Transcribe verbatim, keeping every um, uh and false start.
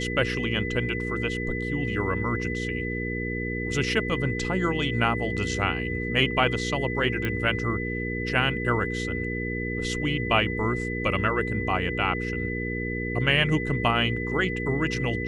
specially intended for this peculiar emergency, was a ship of entirely novel design made by the celebrated inventor John Ericsson, a Swede by birth but American by adoption, a man who combined great original